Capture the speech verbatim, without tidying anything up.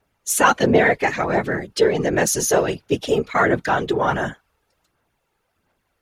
South America, however, during the Mesozoic became part of Gondwana.